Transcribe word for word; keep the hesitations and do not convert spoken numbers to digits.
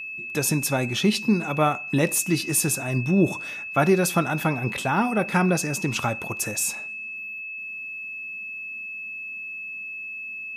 Das sind zwei Geschichten, aber letztlich ist es ein Buch. War dir das von Anfang an klar oder kam das erst im Schreibprozess?